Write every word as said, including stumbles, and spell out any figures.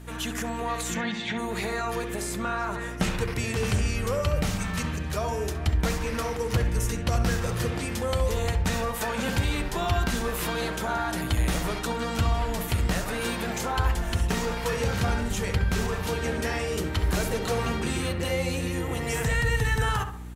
You can walk straight through hell with a smile. You could be the hero, you could get the gold. Breaking all the records they thought never could be broke. Yeah, do it for your people, do it for your pride. Are you ever gonna know if you never even try? Do it for your country, do it for your name. Cause there's gonna be a day when you're